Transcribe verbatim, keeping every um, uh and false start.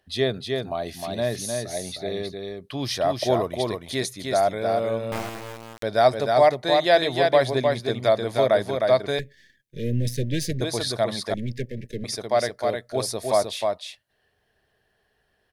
gen, gen mai finezi, finezi, ai niște, niște tușe acolo, niște chestii, chestii dar, dar pe de altă, pe de altă parte, parte iar e vorba și de limite, într-adevăr, ai dreptate. Mă străduiesc să depășesc anumite limite, pentru că mi se pare că poți să faci